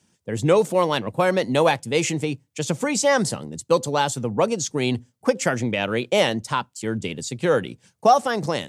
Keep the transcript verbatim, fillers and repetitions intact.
There's no foreign line requirement, no activation fee, just a free Samsung that's built to last with a rugged screen, quick charging battery, and top-tier data security. Qualifying plans